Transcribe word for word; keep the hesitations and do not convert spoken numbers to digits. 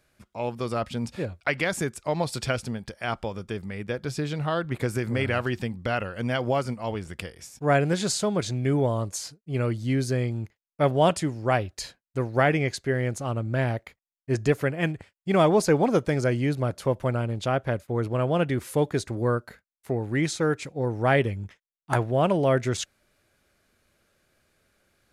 all of those options. Yeah. I guess it's almost a testament to Apple that they've made that decision hard because they've made right. everything better. And that wasn't always the case. Right. And there's just so much nuance, you know, using, if I want to write, the writing experience on a Mac is different. And, you know, I will say one of the things I use my twelve point nine inch iPad for is when I want to do focused work for research or writing, I want a larger screen.